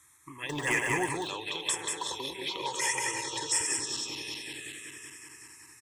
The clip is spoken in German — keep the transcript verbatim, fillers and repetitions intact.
Meine Diagnose lautet chronische obstruktive Bronchitis.